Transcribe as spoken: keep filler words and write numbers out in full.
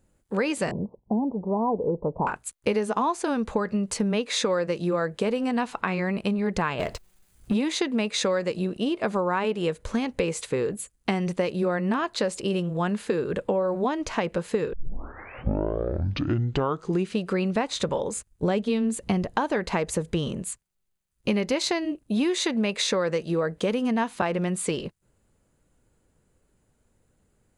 raisins, and dried apricots. It is also important to make sure that you are getting enough iron in your diet. You should make sure that you eat a variety of plant-based foods and that you are not just eating one food or one type of food. In dark leafy green vegetables, legumes, and other types of beans. In addition, you should make sure that you are getting enough vitamin C.